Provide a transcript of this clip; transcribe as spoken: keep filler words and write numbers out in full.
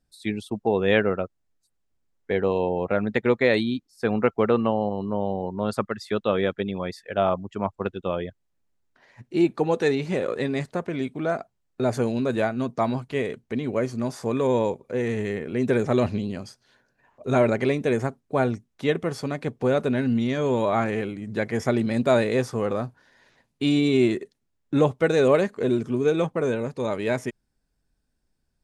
reducir su poder, ¿verdad? Pero realmente creo que ahí, según recuerdo, no, no, no desapareció todavía Pennywise, era mucho más fuerte todavía. Y como te dije, en esta película, la segunda ya, notamos que Pennywise no solo eh, le interesa a los niños, la verdad que le interesa a cualquier persona que pueda tener miedo a él, ya que se alimenta de eso, ¿verdad? Y los perdedores, el club de los perdedores todavía